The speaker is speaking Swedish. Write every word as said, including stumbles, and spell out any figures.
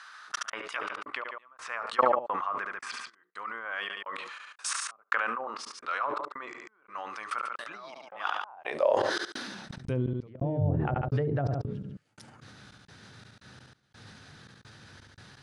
Jag med säga att jag som hade det sjuk och nu är jag starkare än någonsin. Jag har tagit mig ur någonting för att bli jag här idag. Ja, här.